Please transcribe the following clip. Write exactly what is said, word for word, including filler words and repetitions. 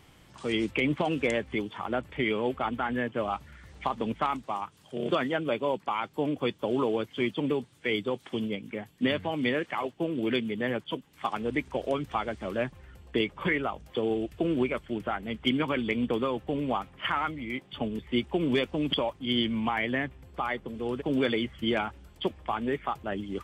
去警方嘅調查啦。譬如好簡單啫，就話發動三罷，好多人因為嗰個罷工去堵路啊，最終都被咗判刑嘅。另一方面咧，搞工會裏面咧又觸犯咗啲國安法嘅時候咧，被拘留。做工會嘅負責人，你點樣去領導到個工會，參與從事工會嘅工作，而唔係咧帶動到啲工會嘅理事啊，觸犯咗啲法例而